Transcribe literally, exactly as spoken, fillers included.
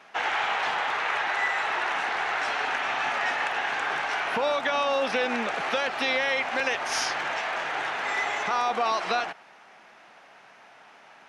Four goals in thirty-eight minutes. How about that?